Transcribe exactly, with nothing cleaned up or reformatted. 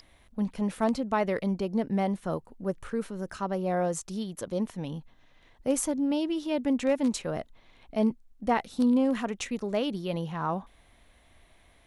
When confronted by their indignant menfolk with proof of the caballero's deeds of infamy, they said maybe he had been driven to it, and that he knew how to treat a lady anyhow.